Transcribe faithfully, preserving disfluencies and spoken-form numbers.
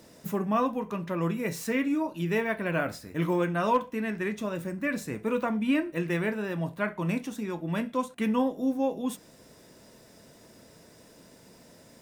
Informado por Contraloría es serio y debe aclararse. El gobernador tiene el derecho a defenderse, pero también el deber de demostrar con hechos y documentos que no hubo uso